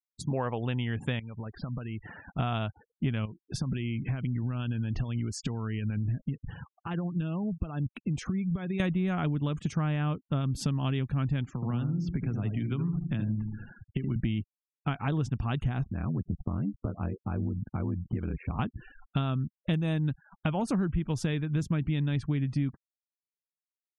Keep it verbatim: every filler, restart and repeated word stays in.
it's more of a linear thing of like somebody, uh, you know, somebody having you run and then telling you a story. And then I don't know, but I'm intrigued by the idea. I would love to try out um, some audio content for runs because I do them, and it would be. I, I listen to podcasts now, which is fine, but I, I would I would give it a shot. Um, and then I've also heard people say that this might be a nice way to do